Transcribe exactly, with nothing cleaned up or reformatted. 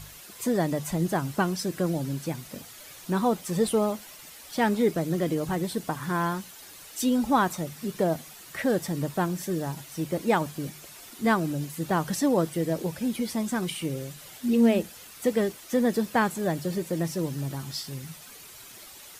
自然的成长方式跟我们讲的，然后只是说像日本那个流派就是把它精化成一个课程的方式啊，几个要点让我们知道。可是我觉得我可以去山上学，因为这个真的就是大自然，就是真的是我们的老师。